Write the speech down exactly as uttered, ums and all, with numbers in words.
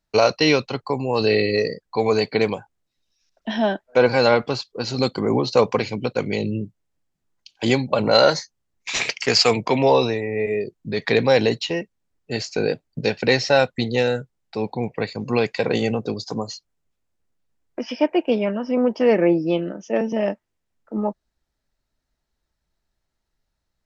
chocolate y otro como de, como de crema. Ajá. Pero en general, pues eso es lo que me gusta. O por ejemplo, también hay empanadas que son como de, de crema de leche, este, de, de fresa, piña, todo como por ejemplo, ¿de qué relleno te gusta más? Pues fíjate que yo no soy mucho de relleno, o sea, o sea, como